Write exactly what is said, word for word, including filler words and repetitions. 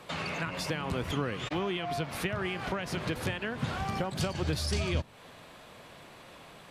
Knocks down the three. Williams, a very impressive defender, comes up with a steal.